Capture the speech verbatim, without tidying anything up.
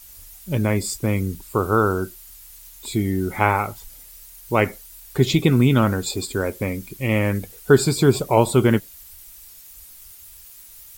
a nice thing for her to have. Like, because she can lean on her sister, I think. And her sister's also going to